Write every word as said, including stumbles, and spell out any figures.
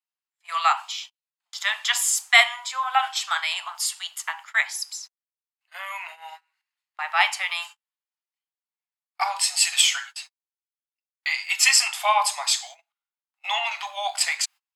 for your lunch. And don't just spend your lunch money on sweets and crisps. No more. Bye-bye, Tony. Out into the street. It, it isn't far to my school. Normally the walk takes